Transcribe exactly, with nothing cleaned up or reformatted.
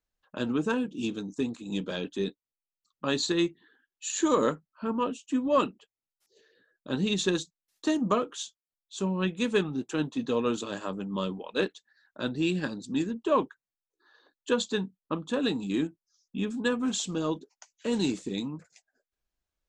And without even thinking about it, I say, "Sure, how much do you want?" And he says, ten bucks. So I give him the twenty dollars I have in my wallet, and he hands me the dog. Justin, I'm telling you, you've never smelled anything